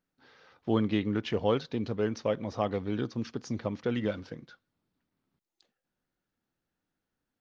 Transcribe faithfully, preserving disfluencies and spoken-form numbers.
wohingegen Lütjeholt den Tabellenzweiten aus Hagerwilde zum Spitzenkampf der Liga empfängt.